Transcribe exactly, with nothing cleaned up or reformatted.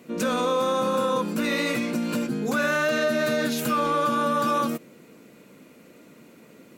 Don't be wishful.